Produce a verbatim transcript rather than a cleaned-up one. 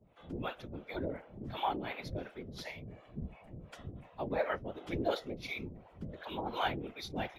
But the computer command line is going to be the same. However, for the Windows machine, the command line will be slightly